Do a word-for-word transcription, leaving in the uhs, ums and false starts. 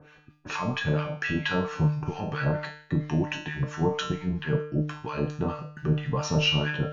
Pfandherr Peter von Norberg gebot den Vorträgen der Obwaldner über die Wasserscheide